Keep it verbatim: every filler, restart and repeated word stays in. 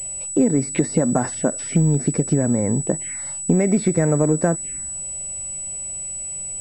il rischio si abbassa significativamente. I medici che hanno valutato